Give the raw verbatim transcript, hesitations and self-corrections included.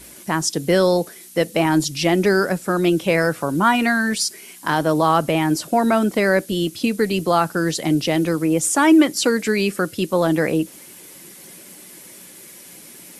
passed a bill that bans gender-affirming care for minors. Uh, the law bans hormone therapy, puberty blockers, and gender reassignment surgery for people under eight.